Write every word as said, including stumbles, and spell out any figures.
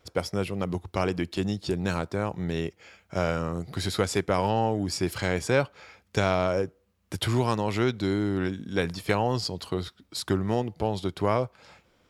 Ce personnage, on a beaucoup parlé de Kenny, qui est le narrateur, mais euh, que ce soit ses parents ou ses frères et sœurs, t'as, t'as toujours un enjeu de la différence entre ce que le monde pense de toi